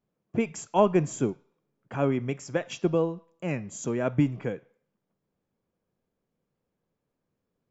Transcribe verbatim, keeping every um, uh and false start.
Pig's Organ Soup Curry Mixed Vegetable and Soya Beancurd